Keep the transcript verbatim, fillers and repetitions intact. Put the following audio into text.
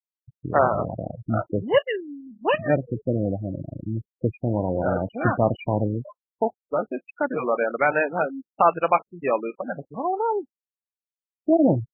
اه Her sene öyle hani muhteşem arabalar, süper şarjı. Çok güzel ses çıkarıyorlar yani. Ben sadece baktım diye alıyorsam en azından onu aldım. Görmem.